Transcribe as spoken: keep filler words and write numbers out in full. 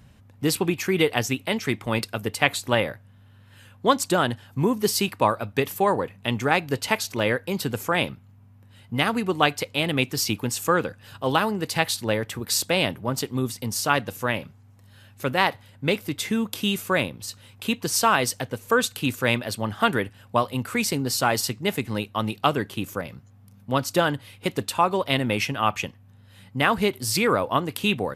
This will be treated as the entry point of the text layer. Once done, move the seek bar a bit forward and drag the text layer into the frame. Now we would like to animate the sequence further, allowing the text layer to expand once it moves inside the frame. For that, make the two key frames. Keep the size at the first keyframe as one hundred while increasing the size significantly on the other keyframe. Once done, hit the toggle animation option. Now hit zero on the keyboard